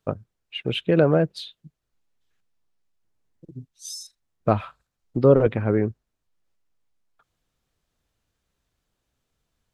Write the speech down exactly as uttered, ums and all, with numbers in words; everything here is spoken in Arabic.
طيب، مش مشكلة ماتش. صح. دورك يا حبيبي.